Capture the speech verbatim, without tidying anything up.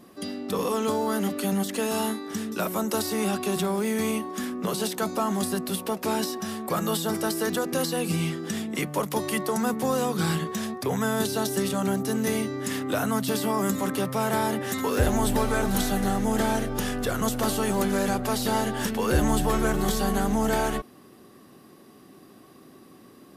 Todo lo bueno que nos queda, la fantasía que yo viví. Nos escapamos de tus papás, cuando saltaste yo te seguí. Y por poquito me pude ahogar, tú me besaste y yo no entendí. La noche es joven, ¿por qué parar? Podemos volvernos a enamorar, ya nos pasó y volver a pasar. Podemos volvernos a enamorar.